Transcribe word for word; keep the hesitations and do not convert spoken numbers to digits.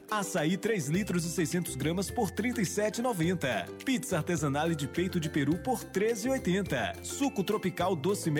Açaí três litros e seiscentos gramas por trinta e sete reais e noventa centavos. Pizza artesanal de peito de peru por treze reais e oitenta centavos. Suco tropical doce